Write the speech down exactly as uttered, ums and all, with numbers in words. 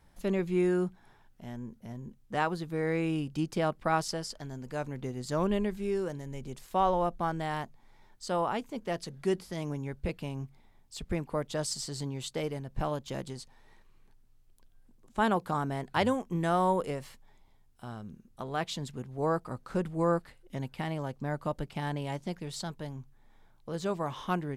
interview, and and that was a very detailed process. And then the governor did his own interview, and then they did follow-up on that. So I think that's a good thing when you're picking Supreme Court justices in your state and appellate judges. Final comment, I don't know if um, elections would work or could work in a county like Maricopa County. I think there's something, well, there's over one hundred